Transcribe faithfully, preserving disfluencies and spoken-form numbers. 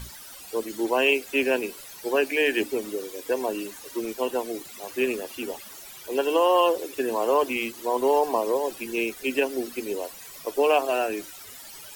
တော့ဒီမိုဘိုင်းစေကန်းနေမိုဘိုင်းကလင်းတွေဖွင့်ပြီးတော့ကျမကြီးအကူအညီထောက်ပံ့မှုပေးနေတာရှိပါတယ်လက်တော်အချိန်မှာတော့ဒီမောင်တော်မှာတော့ဒီနေ့အေးချမ်းမှုဖြစ်နေပါတယ်အကောလာဟာတွေ